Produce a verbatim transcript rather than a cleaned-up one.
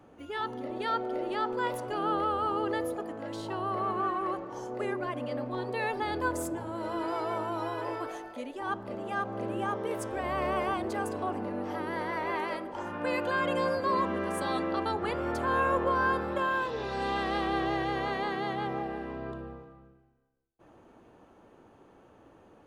Giddy up, giddy up, giddy up, let's go. Let's look at the show. We're riding in a wonderland of snow. Giddy up, giddy up, giddy up, it's grand, just holding your hand. We're gliding along with the song of a winter wonderland.